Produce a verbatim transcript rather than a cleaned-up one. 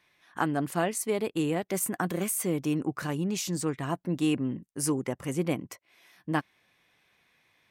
Andernfalls werde er dessen Adresse den ukrainischen Soldaten geben, so der Präsident. Na